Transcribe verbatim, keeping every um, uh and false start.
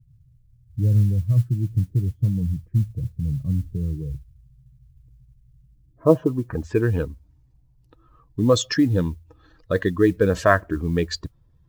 Yet under how should we consider someone who treats us in an unfair way? How should we consider him? We must treat him like a great benefactor who makes